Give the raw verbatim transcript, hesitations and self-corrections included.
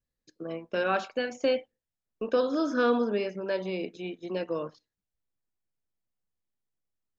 né? Então eu acho que deve ser em todos os ramos mesmo, né, de, de, de negócio.